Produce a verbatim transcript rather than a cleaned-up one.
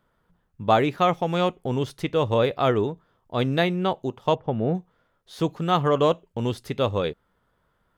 বাৰিষাৰ সময়ত অনুষ্ঠিত হয় আৰু অন্যান্য উৎসৱসমূহ সুখ্না হ্ৰদত অনুষ্ঠিত হয়।